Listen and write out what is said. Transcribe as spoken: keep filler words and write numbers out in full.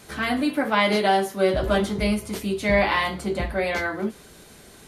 kindly provided us with a bunch of things to feature and to decorate our room.